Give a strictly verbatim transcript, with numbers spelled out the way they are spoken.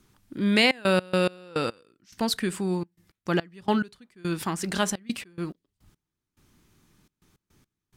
Mais euh, je pense qu'il faut voilà, lui rendre le truc. Enfin, euh, c'est grâce à lui que